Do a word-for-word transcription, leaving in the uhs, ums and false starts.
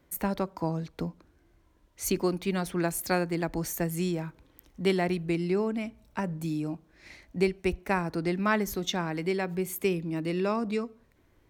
stato accolto. Si continua sulla strada dell'apostasia, della ribellione a Dio, del peccato, del male sociale, della bestemmia, dell'odio